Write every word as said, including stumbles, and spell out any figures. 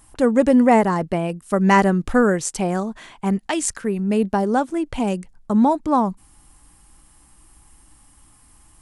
A ribbon red I beg for Madame Purr's tail, and ice cream made by lovely Peg, a Mont Blanc.